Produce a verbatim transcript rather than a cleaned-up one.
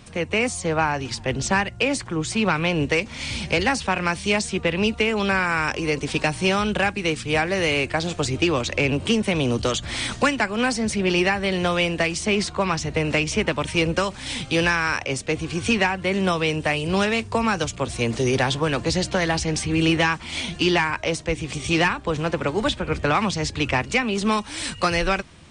Este test se va a dispensar exclusivamente en las farmacias y permite una identificación rápida y fiable de casos positivos en quince minutos. Cuenta con una sensibilidad del noventa y seis coma setenta y siete por ciento y una especificidad del noventa y nueve coma dos por ciento. Y dirás, bueno, ¿qué es esto de la sensibilidad y la especificidad? Pues no te preocupes porque te lo vamos a explicar ya mismo con Eduardo.